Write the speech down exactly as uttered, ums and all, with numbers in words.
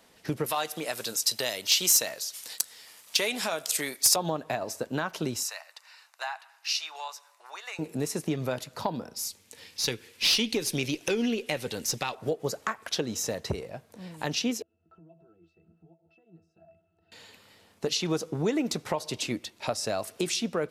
who provides me evidence today. And she says, Jane heard through someone else that Natalie said that she was willing, and this is the inverted commas, so she gives me the only evidence about what was actually said here, mm. and she's corroborating what Jane is saying, that she was willing to prostitute herself if she broke